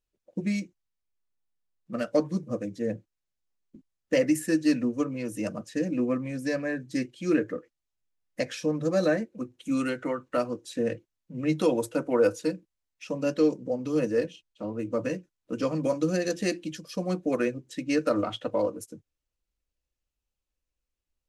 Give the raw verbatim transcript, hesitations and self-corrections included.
খুবই মানে অদ্ভুত ভাবে যে প্যারিসে যে লুভর মিউজিয়াম আছে, লুভর মিউজিয়ামের যে কিউরেটর, এক সন্ধ্যাবেলায় ওই কিউরেটরটা হচ্ছে মৃত অবস্থায় পড়ে আছে। সন্ধ্যায় তো বন্ধ হয়ে যায় স্বাভাবিকভাবে, তো যখন বন্ধ হয়ে গেছে কিছু সময় পরে হচ্ছে গিয়ে তার লাশটা পাওয়া গেছে।